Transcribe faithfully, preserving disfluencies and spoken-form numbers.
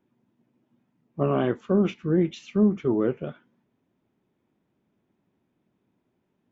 When I first reached through to it,